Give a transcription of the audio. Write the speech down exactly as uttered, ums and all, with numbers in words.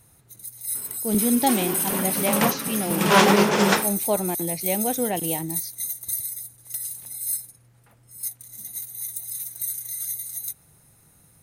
Conjuntament amb les llengües finougriques conformen les llengües uralianes.